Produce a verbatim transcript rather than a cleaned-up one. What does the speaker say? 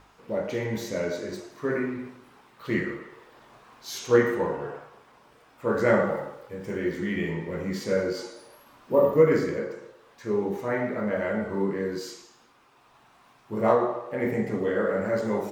what James says is pretty clear, straightforward. For example, in today's reading, when he says, what good is it to find a man who is without anything to wear and has no